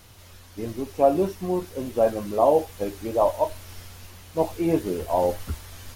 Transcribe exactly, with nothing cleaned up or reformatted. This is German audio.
Den Sozialismus in seinem Lauf hält weder Ochs noch Esel auf.